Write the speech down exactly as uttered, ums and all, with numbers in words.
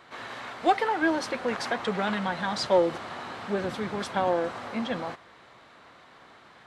What can I realistically expect to run in my household with a three horsepower engine?